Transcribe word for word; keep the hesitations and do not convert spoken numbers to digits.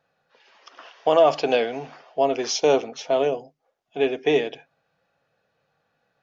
One afternoon, one of his servants fell ill, and it appeared.